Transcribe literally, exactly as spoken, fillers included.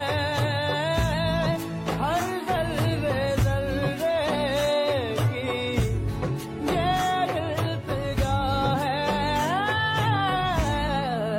हर ज़र्रे ज़र्रे की ये इल्तिजा है।